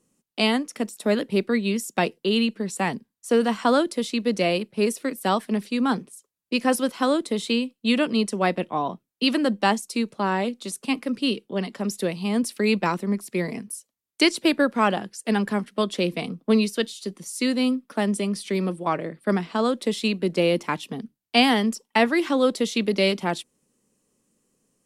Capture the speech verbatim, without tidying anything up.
and cuts toilet paper use by eighty percent. So the Hello Tushy bidet pays for itself in a few months. Because with Hello Tushy, you don't need to wipe at all. Even the best two-ply just can't compete when it comes to a hands-free bathroom experience. Ditch paper products and uncomfortable chafing when you switch to the soothing, cleansing stream of water from a Hello Tushy bidet attachment. And every Hello Tushy bidet attachment